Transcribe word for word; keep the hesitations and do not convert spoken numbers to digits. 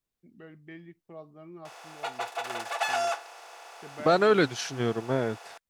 böyle belli kuralların altında olması gerekiyor. İşte Ben belge öyle düşünüyorum, evet.